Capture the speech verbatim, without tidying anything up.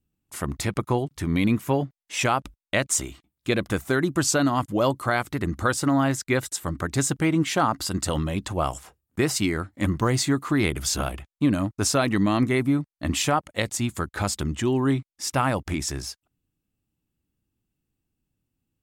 From typical to meaningful, shop Etsy. Get up to thirty percent off well-crafted and personalized gifts from participating shops until May twelfth. This year, embrace your creative side. You know, the side your mom gave you. And shop Etsy for custom jewelry, style pieces,